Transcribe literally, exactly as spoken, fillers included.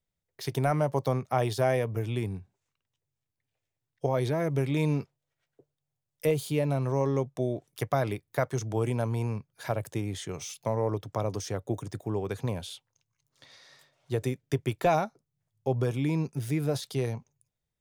Ξεκινάμε από τον Isaiah Berlin. Ο Isaiah Berlin έχει έναν ρόλο που και πάλι κάποιος μπορεί να μην χαρακτηρίσει ως τον ρόλο του παραδοσιακού κριτικού λογοτεχνίας. Γιατί τυπικά ο Berlin δίδασκε